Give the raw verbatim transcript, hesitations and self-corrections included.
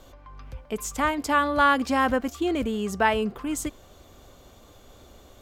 It's time to unlock job opportunities by increasing